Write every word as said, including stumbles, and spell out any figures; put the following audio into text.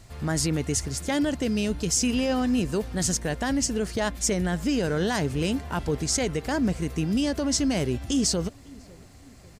Μαζί με τις Χριστιάνα Αρτεμίου και Σίλια Ιωαννίδου να σας κρατάνε συντροφιά σε ένα δίωρο live link από τις έντεκα μέχρι τη μία το μεσημέρι. Είσοδο